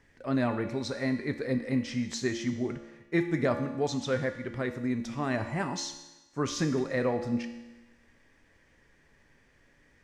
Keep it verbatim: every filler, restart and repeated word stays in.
on our rentals, and if and, and she says she would, if the government wasn't so happy to pay for the entire house for a single adult. And